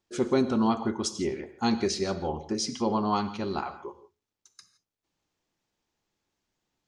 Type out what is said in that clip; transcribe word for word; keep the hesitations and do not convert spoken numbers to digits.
frequentano acque costiere, anche se a volte si trovano anche al largo.